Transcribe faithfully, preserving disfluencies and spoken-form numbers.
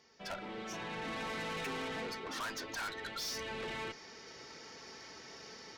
Tacos. Let's go find some tacos.